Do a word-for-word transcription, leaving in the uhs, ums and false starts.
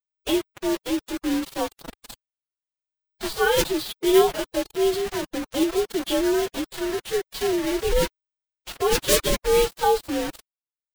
eight point eight degrees Celsius. The scientists feel that the freezer has been able to generate a temperature to negative twenty degrees Celsius.